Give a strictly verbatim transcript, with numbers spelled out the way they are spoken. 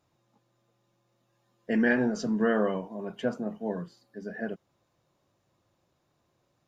A man in a sombrero on a chestnut horse is ahead of